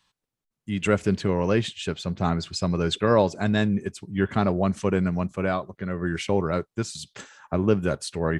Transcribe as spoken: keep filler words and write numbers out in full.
you drift into a relationship sometimes with some of those girls. And then it's, you're kind of one foot in and one foot out looking over your shoulder. I, this is, I lived that story